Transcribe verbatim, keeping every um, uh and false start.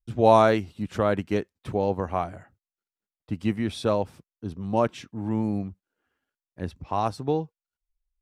is why you try to get twelve or higher, to give yourself as much room as possible